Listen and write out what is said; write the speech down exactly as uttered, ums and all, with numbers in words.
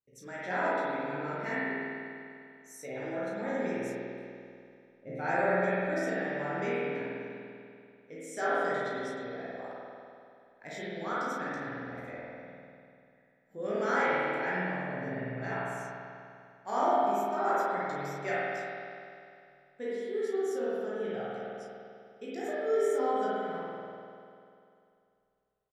It's my job to make my mom happy. Sam works more than me. If I were a good person, I'd want to make him happy. It's selfish to just do what I want. I should want to spend time with my family. Who am I to think I'm more important than anyone else? All of these thoughts produce guilt. But here's what's so funny about guilt. It doesn't really solve the problem.